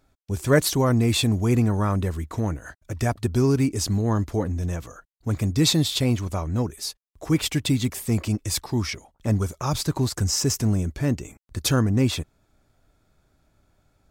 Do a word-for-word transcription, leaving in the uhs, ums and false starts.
With threats to our nation waiting around every corner, adaptability is more important than ever. When conditions change without notice, quick strategic thinking is crucial. And with obstacles consistently impending, determination